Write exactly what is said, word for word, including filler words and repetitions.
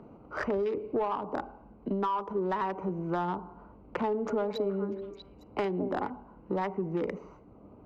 He would not let the country end like this.